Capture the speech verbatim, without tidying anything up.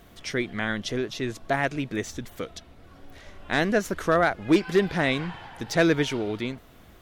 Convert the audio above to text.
to treat Marin Cilic's badly blistered foot. And as the Croat wept in pain, the televisual audience